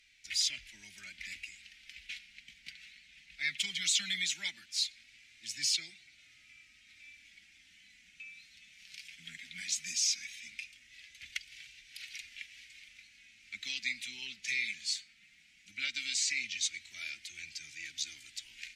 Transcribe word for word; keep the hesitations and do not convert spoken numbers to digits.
They've sought for over a decade. I am told your surname is Roberts. Is this so? You recognize this, I think. According to old tales, the blood of a sage is required to enter the observatory.